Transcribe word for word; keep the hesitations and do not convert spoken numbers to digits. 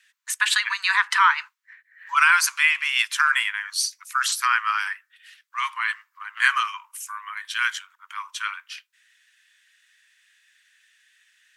especially when you have time. When I was a baby attorney, and I was the first time I wrote my, my memo for my judge, an appellate judge,